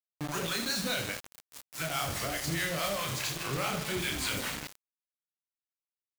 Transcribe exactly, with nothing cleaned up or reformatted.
really deserve it. Now back to your host, Rob Peterson.